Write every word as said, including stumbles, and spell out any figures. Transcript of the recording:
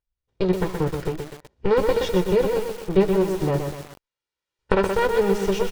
или покрыткой, но это лишь мой первый беглый взгляд. Расслабленно сижу